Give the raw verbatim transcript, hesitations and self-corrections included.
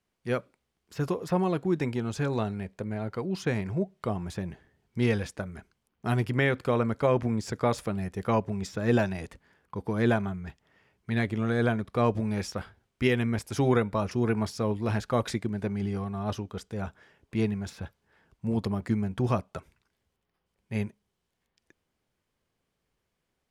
Ja se to, samalla kuitenkin on sellainen, että me aika usein hukkaamme sen mielestämme. Ainakin me, jotka olemme kaupungissa kasvaneet ja kaupungissa eläneet koko elämämme. Minäkin olen elänyt kaupungeissa pienemmästä suurempaan. Suurimmassa on ollut lähes kaksikymmentä miljoonaa asukasta ja pienimmässä muutama kymmen tuhatta. Niin